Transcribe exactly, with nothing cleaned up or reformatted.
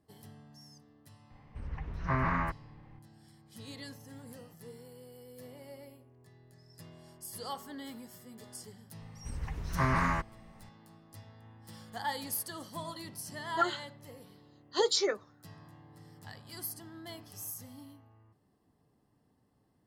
Heating through your veins, softening your fingertips. I used to hold you tight. Hurt you. I used to make you sing.